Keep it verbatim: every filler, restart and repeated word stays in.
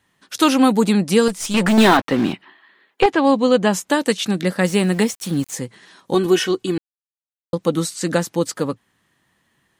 Что же мы будем делать с ягнятами?» Этого было достаточно для хозяина гостиницы. Он вышел им под узцы господского